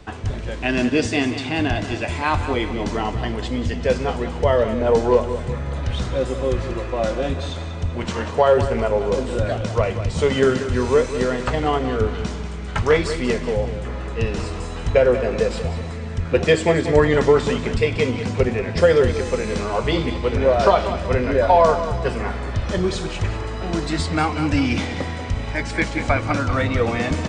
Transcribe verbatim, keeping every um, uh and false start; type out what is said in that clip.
Okay. And then this antenna is a half-wave no ground plane, which means it does not require a metal roof. As opposed to the five eighths. Which requires the metal roof. Exactly. Right. So your, your, your antenna on your race vehicle is better than this one. But this one is more universal. You can take it and you can put it in a trailer, you can put it in an R V, you can put it in right. a truck, you can put it in a yeah. car, doesn't matter. And we switched. We're just mounting the X fifty-five hundred radio in.